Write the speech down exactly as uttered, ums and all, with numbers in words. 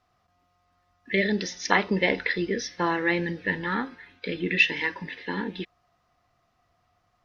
Während des Zweiten Weltkrieges war Raymond Bernard, der jüdischer Herkunft war, die